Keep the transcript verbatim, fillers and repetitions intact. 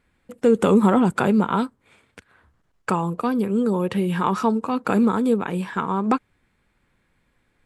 tư tưởng họ rất là cởi mở. Còn có những người thì họ không có cởi mở như vậy, họ bắt